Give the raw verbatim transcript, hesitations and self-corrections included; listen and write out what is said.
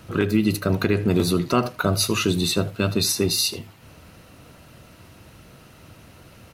предвидеть конкретный результат к концу шестьдесят пятой сессии.